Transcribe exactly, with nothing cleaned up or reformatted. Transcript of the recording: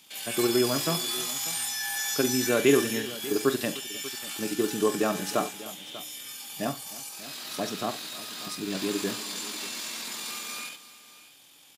After everybody learn stuff, cutting these uh, dado in here for the first attempt to make the guillotine go up and down and stop. Now, slice the top, smoothing out the edges there.